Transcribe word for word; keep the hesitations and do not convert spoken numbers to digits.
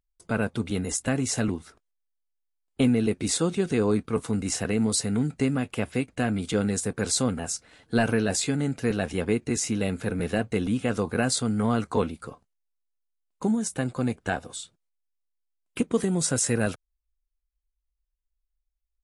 para tu bienestar y salud. En el episodio de hoy profundizaremos en un tema que afecta a millones de personas, la relación entre la diabetes y la enfermedad del hígado graso no alcohólico. ¿Cómo están conectados? ¿Qué podemos hacer al